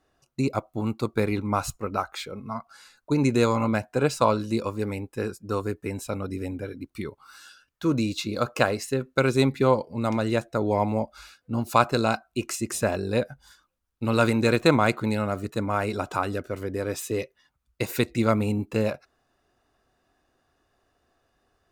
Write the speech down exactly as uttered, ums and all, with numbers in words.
appunto per il mass production, no? Quindi devono mettere soldi ovviamente dove pensano di vendere di più. Tu dici, ok, se per esempio una maglietta uomo non fate la X X L, non la venderete mai, quindi non avete mai la taglia per vedere se effettivamente